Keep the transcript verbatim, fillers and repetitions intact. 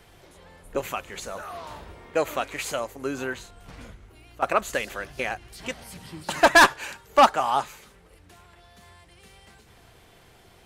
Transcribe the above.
Go fuck yourself. Go fuck yourself, losers. Fuck it, I'm staying for a cat. Get fuck off.